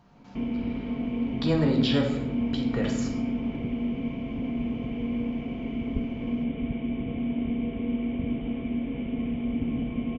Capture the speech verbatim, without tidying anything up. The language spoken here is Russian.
Генри Джефф Питерс.